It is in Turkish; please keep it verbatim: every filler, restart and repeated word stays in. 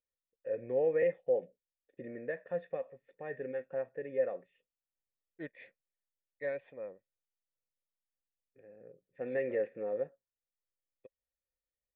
E, No Way Home filminde kaç farklı Spider-Man karakteri yer alır? Üç. Gelsin abi. E, Senden gelsin abi.